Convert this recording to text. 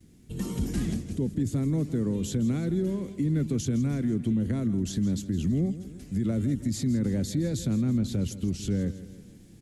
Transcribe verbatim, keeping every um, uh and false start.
Το πιθανότερο σενάριο είναι το σενάριο του μεγάλου συνασπισμού, δηλαδή της συνεργασίας ανάμεσα στους